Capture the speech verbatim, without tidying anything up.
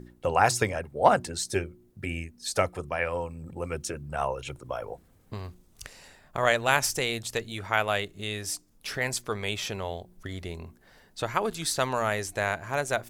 the last thing I'd want is to be stuck with my own limited knowledge of the Bible. Hmm. All right, last stage that you highlight is transformational reading. So how would you summarize that? How does that